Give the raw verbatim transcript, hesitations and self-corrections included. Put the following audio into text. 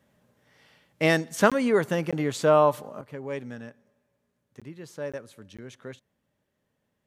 And some of you are thinking to yourself, okay, wait a minute. Did he just say that was for Jewish Christians?